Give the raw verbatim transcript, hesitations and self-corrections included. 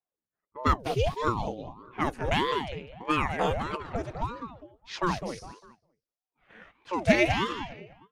Today,